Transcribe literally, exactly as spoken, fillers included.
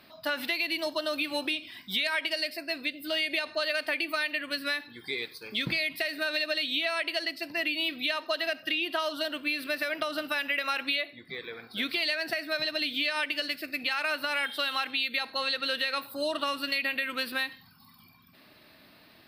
Thursday के दिन open होगी वो भी। ये आर्टिकल देख सकते हैं विद फ्लो, ये भी आपको आ जाएगा थर्टी फाइव हंड्रेड रुपीज में, UK eight size UK eight size में अवेलेबल है। ये आर्टिकल देख सकते हैं रीनी, ये आपको आ जाएगा थ्री थाउजेंड रुपीज में, seven thousand five hundred MRP है, UK eleven UK eleven size में अवेलेबल है। ये आर्टिकल देख सकते हैं ग्यारह हजार आठ सौ एमआरपी, ये भी आपको अवेलेबल हो जाएगा four thousand eight hundred rupees में।